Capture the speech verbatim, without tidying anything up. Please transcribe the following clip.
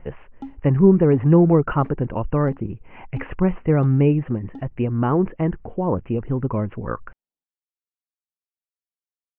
than whom there is no more competent authority, expressed their amazement at the amount and quality of Hildegard's work.